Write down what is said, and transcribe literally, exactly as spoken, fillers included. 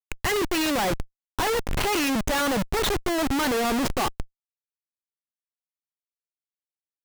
Anything you like. I will pay you down a bushel full of money on the spot.